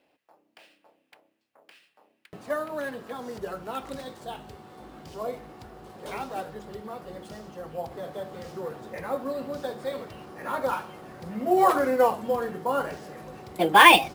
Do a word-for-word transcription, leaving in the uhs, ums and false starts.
Turn around and tell me they're not going to accept it, right? And I'd rather just leave my damn sandwich and walk out that damn door. And I really want that sandwich. And I got more than enough money to buy that sandwich. And buy it.